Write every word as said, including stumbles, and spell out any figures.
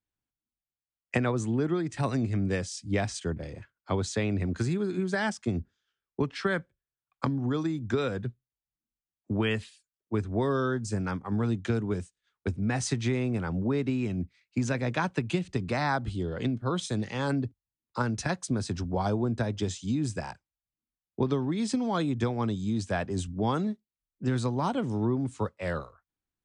And I was literally telling him this yesterday. I was saying to him, because he was, he was asking, well, Trip, I'm really good with with words and I'm I'm really good with with messaging and I'm witty. And he's like, I got the gift of gab here in person and on text message. Why wouldn't I just use that? Well, the reason why you don't want to use that is one, there's a lot of room for error.